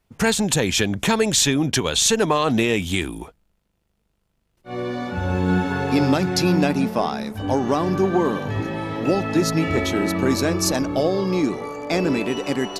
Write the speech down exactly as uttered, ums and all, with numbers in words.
Presentation coming soon to a cinema near you. In nineteen ninety-five, around the world, Walt Disney Pictures presents an all-new animated entertainment.